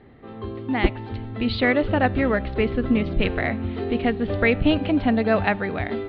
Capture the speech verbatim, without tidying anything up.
Next, be sure to set up your workspace with newspaper, because the spray paint can tend to go everywhere.